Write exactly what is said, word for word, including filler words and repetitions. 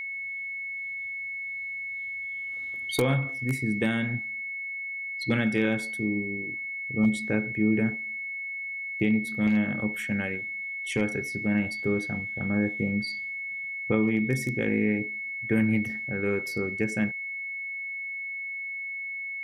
So once this is done, it's gonna tell us to launch Stack Builder. Then it's gonna optionally show us that it's gonna install some some other things, but we basically don't need a lot. So just